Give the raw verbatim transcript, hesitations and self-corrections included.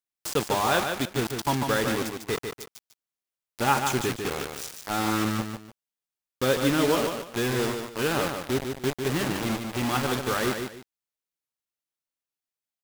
survived because Tom Brady was picked. That's ridiculous. Um, but you know what? Yeah, good, good for him. He, he might have a great